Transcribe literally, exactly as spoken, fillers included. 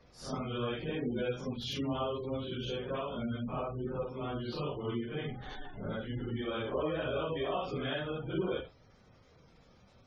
Sounded like, hey, we got some shoe models we want you to check out, and then possibly customize yourself. What do you think? And if you could be like, oh yeah, that would be awesome, man, let's do it.